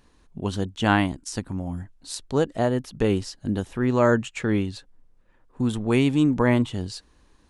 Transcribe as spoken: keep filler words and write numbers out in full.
was a giant sycamore, split at its base into three large trees, whose waving branches